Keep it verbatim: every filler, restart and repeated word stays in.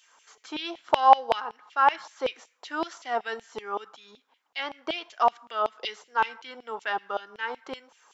T four one five six two seven zero D and date of birth is nineteen November nineteen